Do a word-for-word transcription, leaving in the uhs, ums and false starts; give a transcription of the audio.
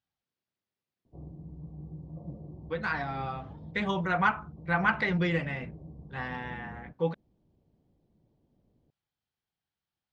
Với lại ờ, cái hôm ra mắt ra mắt cái em vê này này là cô